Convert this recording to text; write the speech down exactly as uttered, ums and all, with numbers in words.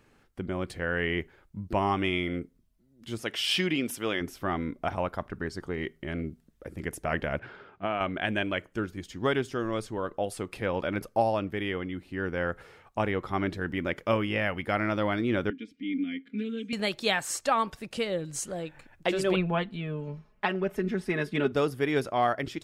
the military bombing, just like shooting civilians from a helicopter, basically, in, I think it's Baghdad. Um, and then like there's these two Reuters journalists who are also killed, and it's all on video, and you hear their audio commentary being like, oh yeah, we got another one. And, you know, they're just being like, they'd be like, yeah, stomp the kids, like just and, you know, being what you. And what's interesting is, you know, those videos are, and she